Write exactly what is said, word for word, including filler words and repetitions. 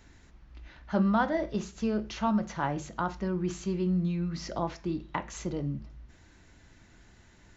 her mother is still traumatised after receiving news of the accident